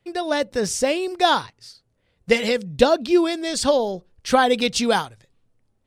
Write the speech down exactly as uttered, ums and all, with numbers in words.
to let the same guys that have dug you in this hole try to get you out of it.